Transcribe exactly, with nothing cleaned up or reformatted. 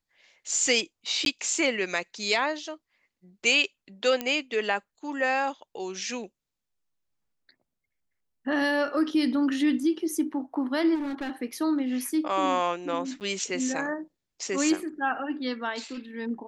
C'est fixer le maquillage, D. Donner de la couleur aux joues. Euh, ok, donc je dis que c'est pour couvrir les imperfections, mais je sais que Oh non, oui, c'est ça. le... C'est Oui, ça. c'est ça. Ok, bah écoute, je vais me